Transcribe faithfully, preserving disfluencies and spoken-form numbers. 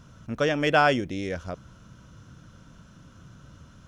มันก็ยังไม่ได้อยู่ดีครับ